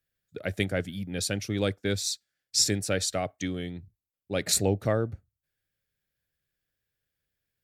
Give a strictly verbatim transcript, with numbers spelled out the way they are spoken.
I think I've eaten essentially like this since I stopped doing like slow carb.